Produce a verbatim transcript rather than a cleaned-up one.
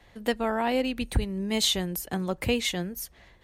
The variety between missions and locations